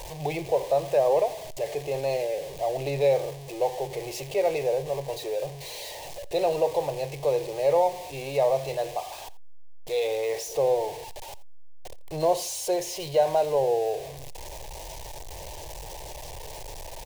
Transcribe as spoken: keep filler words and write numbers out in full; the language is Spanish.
muy importante ahora, ya que tiene a un líder loco, que ni siquiera líder es, no lo considero. Tiene a un loco maniático del dinero y ahora tiene al Papa. Que esto, no sé si llámalo